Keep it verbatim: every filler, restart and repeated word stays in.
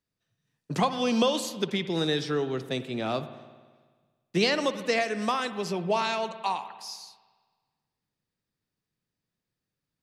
And probably most of the people in Israel were thinking of, the animal that they had in mind was a wild ox.